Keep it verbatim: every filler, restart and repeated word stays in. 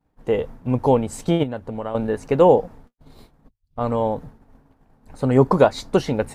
って向こうに好きになってもらうんですけど、あの、その欲が、嫉妬心が強